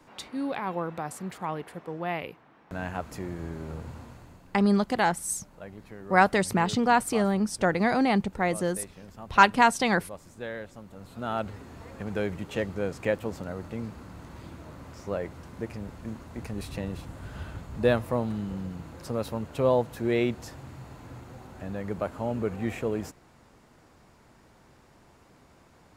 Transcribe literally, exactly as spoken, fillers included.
two-hour bus and trolley trip away. And I have to... I mean, look at us. Like, we're out there smashing glass ceilings, starting our own enterprises, podcasting our... Bus is there, sometimes not. Even though if you check the schedules and everything, it's like they can you can just change them from sometimes from twelve to eight, and then get back home. But usually.